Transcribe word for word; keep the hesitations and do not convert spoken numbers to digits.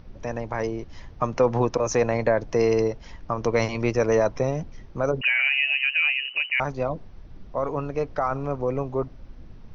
कहते हैं नहीं भाई, हम तो भूतों से नहीं डरते, हम तो कहीं भी चले जाते हैं। मैं तो पास जाऊं और उनके कान में बोलूं गुड